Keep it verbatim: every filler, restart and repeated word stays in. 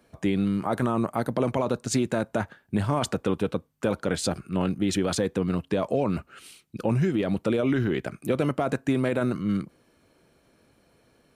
Aikanaan aika paljon palautetta siitä, että ne haastattelut, joita telkkarissa noin viisi seitsemän minuuttia on, on hyviä, mutta liian lyhyitä. Joten me päätettiin meidän